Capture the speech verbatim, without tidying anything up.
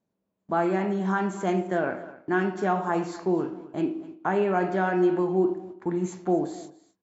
Bayanihan Centre, Nan Chiau High School and Ayer Rajah Neighbourhood Police Post.